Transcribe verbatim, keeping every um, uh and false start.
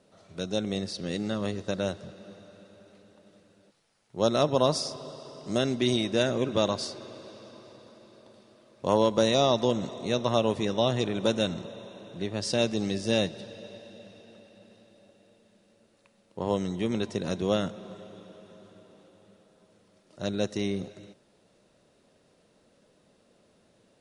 بدل من اسم إن وهي ثلاثة. والأبرص من به داء البرص، وهو بياض يظهر في ظاهر البدن لفساد المزاج، وهو من جملة الأدواء التي